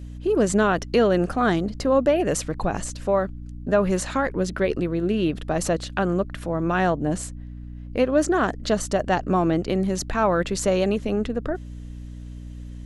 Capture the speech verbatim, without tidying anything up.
He was not ill-inclined to obey this request, for, though his heart was greatly relieved by such unlooked-for mildness, it was not just at that moment in his power to say anything to the purpose.